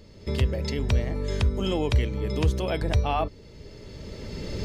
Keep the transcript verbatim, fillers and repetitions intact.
के बैठे हुए हैं उन लोगों के लिए। दोस्तों अगर आप